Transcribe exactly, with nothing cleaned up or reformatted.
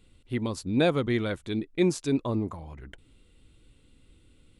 He must never be left an instant unguarded.